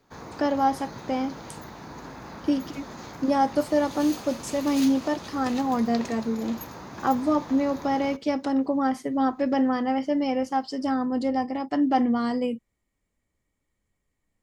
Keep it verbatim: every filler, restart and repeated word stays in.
करवा सकते हैं। ठीक है, या तो फिर अपन खुद से वहीं पर खाना ऑर्डर कर लें। अब वो अपने ऊपर है कि अपन को वहां से वहां पे बनवाना है। वैसे मेरे हिसाब से जहां मुझे लग रहा है अपन बनवा ले।